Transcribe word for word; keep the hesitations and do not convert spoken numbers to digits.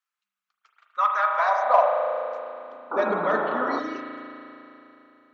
Not that fast, no. Then the Mercury